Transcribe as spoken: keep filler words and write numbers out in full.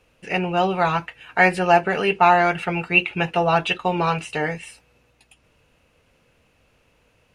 and Will Rock are deliberately borrowed from Greek mythological monsters.